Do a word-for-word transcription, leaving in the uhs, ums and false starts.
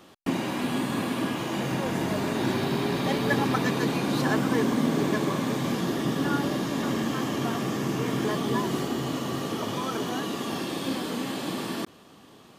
Kahit lang ang maganda dito sa ano eh, makikita mo. Blood loss.